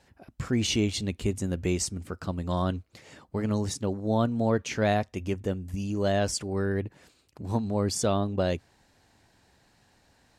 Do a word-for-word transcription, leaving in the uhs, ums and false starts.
appreciation to Kids in the Basement for coming on. We're going to listen to one more track to give them the last word. One more song by